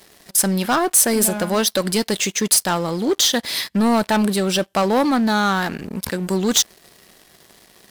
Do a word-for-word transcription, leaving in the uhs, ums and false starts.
сомневаться из-за да. того, что где-то чуть-чуть стало лучше, но там, где уже поломано, как бы лучше